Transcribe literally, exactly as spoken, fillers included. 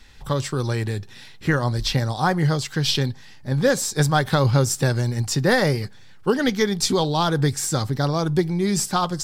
culture related here on the channel. I'm your host, Christian, and this is my co-host, Devin. And today we're going to get into a lot of big stuff. We got a lot of big news topics